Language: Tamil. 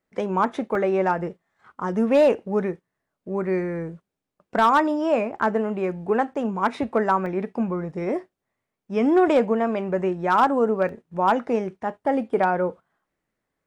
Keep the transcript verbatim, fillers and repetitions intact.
மாற்றிக்கொள்ள இயலாது. அதுவே ஒரு ஒரு பிராணியே அதனுடைய குணத்தை மாற்றிக்கொள்ளாமல் இருக்கும் பொழுது, என்னுடைய குணம் என்பது யார் ஒருவர் வாழ்க்கையில் தத்தளிக்கிறாரோ